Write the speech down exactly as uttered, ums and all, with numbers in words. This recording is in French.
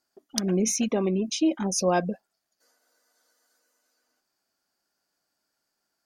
Messi Dominici, un Souabe.